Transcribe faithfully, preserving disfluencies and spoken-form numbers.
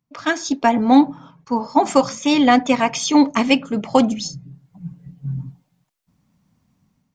principalement pour renforcer l'interaction avec le produit.